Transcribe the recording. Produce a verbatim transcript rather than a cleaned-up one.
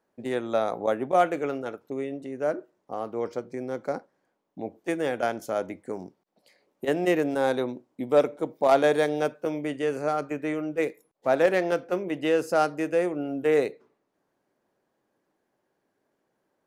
വേണ്ടിയുള്ള വഴിപാടുകളും നടത്തുകയും ചെയ്താൽ ആ ദോഷത്തിൽ നിന്നൊക്കെ മുക്തി നേടാൻ സാധിക്കും. എന്നിരുന്നാലും ഇവർക്ക് പല രംഗത്തും വിജയസാധ്യതയുണ്ട് പല രംഗത്തും വിജയസാധ്യതയുണ്ട്